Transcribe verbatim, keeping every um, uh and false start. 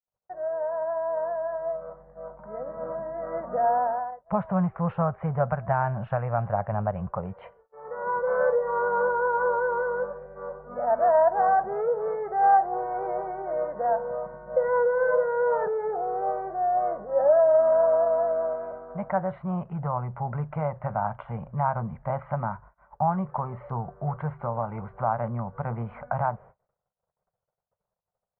Poštovani slušaoci, dobar dan, želi vam Dragana Marinković. Nekadašnji idoli publike, pevači narodnih pesama, oni koji su učestvovali u stvaranju prvih rad